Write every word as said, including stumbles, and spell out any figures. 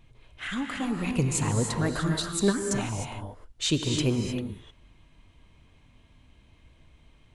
How could I reconcile it to my conscience not to help? She continued.